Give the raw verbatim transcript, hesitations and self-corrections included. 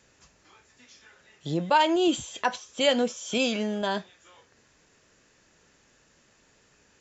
ебанись об стену сильно